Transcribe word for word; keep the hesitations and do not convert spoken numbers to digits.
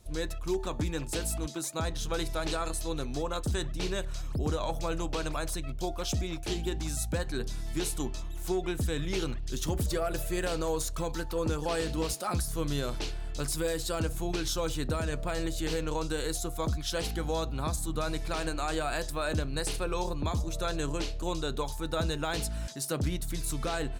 mit Klokabinen sitzen und bist neidisch, weil ich dein Jahreslohn im Monat verdiene oder auch mal nur bei einem einzigen Pokerspiel kriege. Dieses Battle wirst du, Vogel, verlieren. Ich rupf dir alle Federn aus, komplett ohne Reue, du hast Angst vor mir, als wäre ich eine Vogelscheuche. Deine peinliche Hinrunde ist so fucking schlecht geworden. Hast du deine kleinen Eier etwa in einem Nest verloren? Mach ruhig deine Rückrunde, doch für deine Lines ist der Beat viel zu geil.